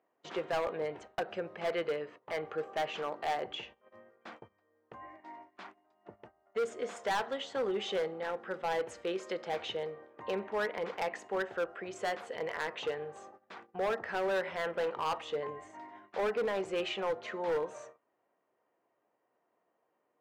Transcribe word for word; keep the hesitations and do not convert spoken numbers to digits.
development a competitive and professional edge. This established solution now provides face detection, import and export for presets and actions, more color handling options, organizational tools,